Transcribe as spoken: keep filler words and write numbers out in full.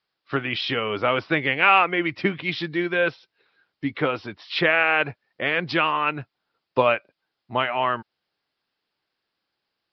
for these shows. I was thinking, ah, maybe Tukey should do this because it's Chad and John, but my arm